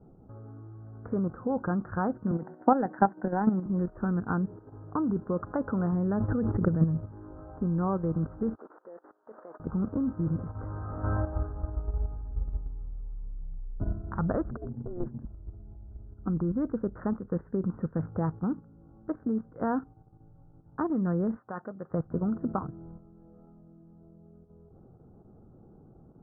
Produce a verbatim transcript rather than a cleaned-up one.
König Håkan greift nun mit voller Kraft Drang Hildesheimen an, um die Burg bei Kungerhella zurückzugewinnen, die Norwegens wichtigste Befestigung im Süden ist. Aber es geht nicht. Um die südliche Grenze zu Schweden zu verstärken, beschließt er, eine neue starke Befestigung zu bauen.